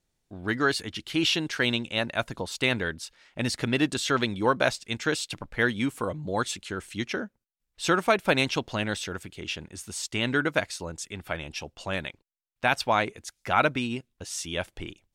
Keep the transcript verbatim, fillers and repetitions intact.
rigorous education, training, and ethical standards, and is committed to serving your best interests to prepare you for a more secure future? Certified Financial Planner certification is the standard of excellence in financial planning. That's why it's gotta be a C F P.